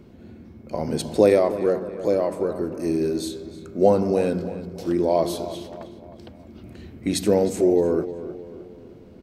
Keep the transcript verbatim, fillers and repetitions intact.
Um, his playoff rec playoff record is one win, three losses. He's thrown for